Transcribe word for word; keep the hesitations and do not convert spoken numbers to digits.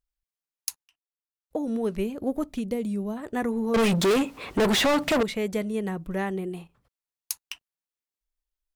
Umuthi gugutinda riua na ruhuho ruingi na gucoke gucenjanie na mbura nene.